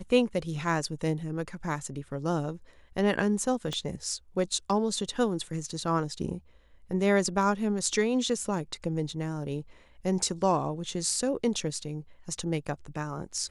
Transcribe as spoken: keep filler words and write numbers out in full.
I think that he has within him a capacity for love, and an unselfishness, which almost atones for his dishonesty, and there is about him a strange dislike to conventionality and to law which is so interesting as to make up the balance.